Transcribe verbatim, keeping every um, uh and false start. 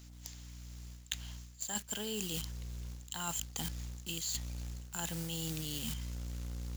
закрыли авто из армении